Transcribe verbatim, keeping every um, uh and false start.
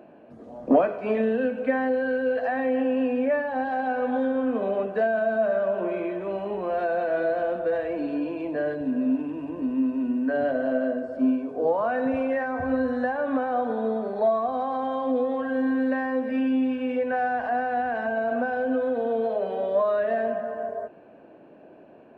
وتلك الأيام نداولها بين الناس وليعلم الله الذين آمنوا